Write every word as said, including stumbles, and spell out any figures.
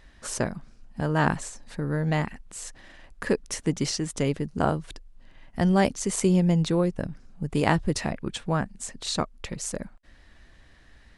So, alas for Romance, cooked the dishes David loved, and liked to see him enjoy them with the appetite which once had shocked her so.